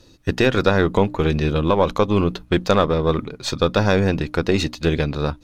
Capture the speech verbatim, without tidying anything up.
Et R-tähega konkurendid on lavalt kadunud, võib tänapäeval seda täheühendit ka teisiti tõlgendada.